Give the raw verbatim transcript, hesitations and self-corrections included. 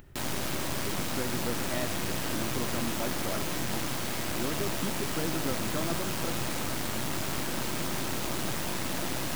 Extra, que não colocamos lá de fora. E hoje é o Keep Praise the Drum. Então nós vamos para